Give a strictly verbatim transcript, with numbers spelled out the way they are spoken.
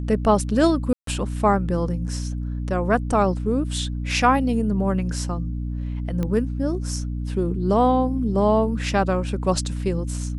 They passed little groups of farm buildings, their red-tiled roofs shining in the morning sun, and the windmills threw long, long shadows across the fields.